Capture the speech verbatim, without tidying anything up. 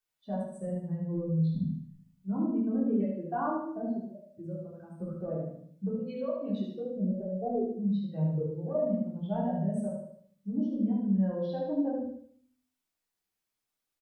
Час – це найголовніше. Ну, і коли я питав, перший епізод подкасту «Хто я?». До подій жовтня, якщо чесно, ми передали інші теми до обговорення, то, на жаль, адреса змушена міняти не лише контент,